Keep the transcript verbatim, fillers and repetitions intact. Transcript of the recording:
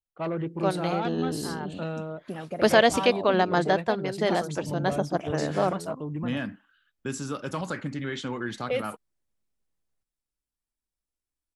Kalau di con perusahaan, Mas, el, uh, pues ahora sí que con la maldad también de las personas a su alrededor, ¿no? Man, this is, it's almost like continuation of what we were just talking it's, about.